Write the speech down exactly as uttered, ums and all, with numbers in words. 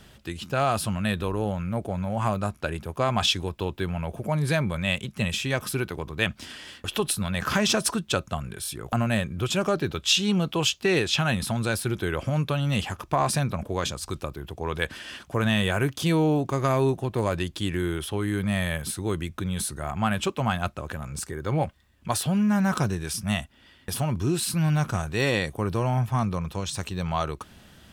ってきたそのねドローンのこうノウハウだったりとか、まあ、仕事というものをここに全部ね一手に集約するということで一つのね会社作っちゃったんですよ。あのねどちらかというとチームとして社内に存在するというよりは本当にね ひゃくパーセント の子会社を作ったというところで、これねやる気を伺うことができるそういうねすごいビッグニュースがまあねちょっと前にあったわけなんですけれども、まあそんな中でですねそのブースの中でこれドローンファンドの投資先でもある